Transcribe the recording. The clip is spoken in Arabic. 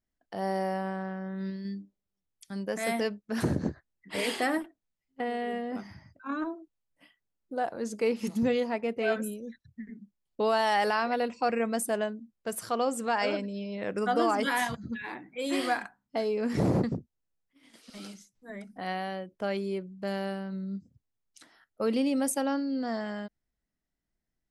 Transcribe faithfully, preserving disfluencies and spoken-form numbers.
أم... هندسة ها، طب. ثلاثة. أه... أربعة. لا مش جاي في دماغي حاجة خمسة. تاني. هو العمل الحر مثلا، بس خلاص بقى يعني خلاص ضاعت. بقى. ايه بقى؟ ايوه. ماشي طيب. أه... طيب، أم... قوليلي مثلا،